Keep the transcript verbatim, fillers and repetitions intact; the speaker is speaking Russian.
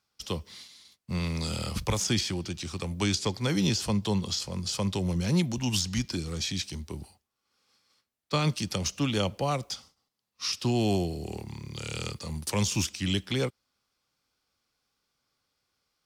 что в процессе вот этих там боестолкновений с, фантом, с, фан, с фантомами они будут сбиты российским ПВО. Танки, там, что «Леопард», что э, там, французский «Леклер».